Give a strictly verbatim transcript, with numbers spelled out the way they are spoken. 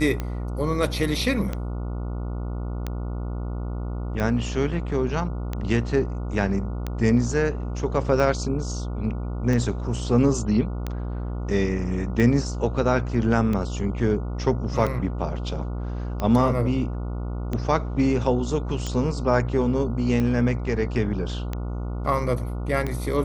onunla çelişir mi? Yani şöyle ki hocam, yete yani denize çok affedersiniz, neyse kussanız diyeyim, e, deniz o kadar kirlenmez çünkü çok ufak hmm. bir parça. Ama Anladım. bir ufak bir havuza kussanız belki onu bir yenilemek gerekebilir. Anladım. Yani o